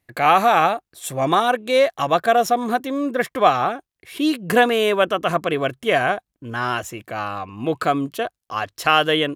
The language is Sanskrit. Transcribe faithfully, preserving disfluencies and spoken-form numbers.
चालकाः स्वमार्गे अवकरसंहतिं दृष्ट्वा शीघ्रमेव ततः परिवर्त्य नासिकां मुखं च आच्छादयन्।